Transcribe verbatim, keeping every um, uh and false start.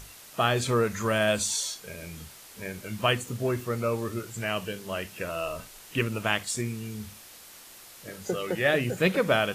buys her a dress and, and invites the boyfriend over who has now been, like, uh, given the vaccine. And so, yeah, you think about it.